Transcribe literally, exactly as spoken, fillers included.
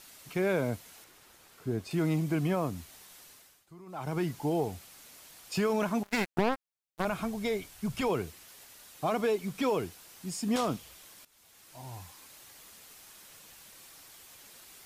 이렇게 그 지영이 힘들면 둘은 아랍에 있고 지영은 한국에 있고 나는 한국에 육 개월 아랍에 육 개월 있으면 어,